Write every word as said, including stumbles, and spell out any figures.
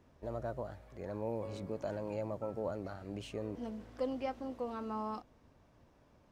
Na makakuan, di na mo hisgutan ang iyang makungkuan ba, ambisyon. Nagkan gyapon ko nga mo